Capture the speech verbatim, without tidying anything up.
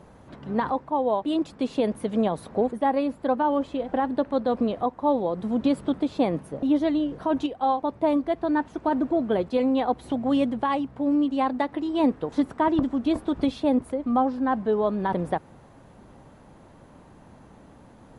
Na około pięć tysięcy wniosków zarejestrowało się prawdopodobnie około dwadzieścia tysięcy. Jeżeli chodzi o potęgę, to na przykład Google dzielnie obsługuje dwa i pół miliarda klientów. Przy skali dwudziestu tysięcy można było na tym zarobić.